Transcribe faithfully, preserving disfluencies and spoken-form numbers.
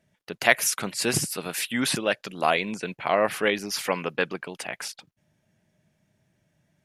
The text consists of a few selected lines and paraphrases from the biblical text.